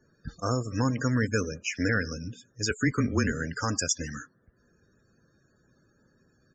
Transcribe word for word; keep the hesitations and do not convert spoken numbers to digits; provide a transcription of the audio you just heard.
of Montgomery Village, Maryland, is a frequent winner and contest namer.